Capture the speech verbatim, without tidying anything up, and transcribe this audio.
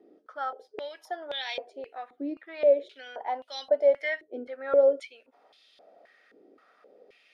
club sports and variety of recreational and competitive intramural teams.